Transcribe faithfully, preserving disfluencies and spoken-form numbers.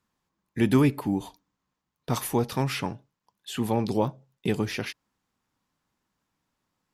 Le dos est court, parfois tranchant, souvent droit et recherché.